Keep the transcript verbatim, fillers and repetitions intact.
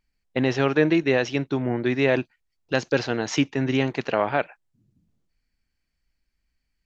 En ese orden de ideas y en tu mundo ideal, las personas sí tendrían que trabajar.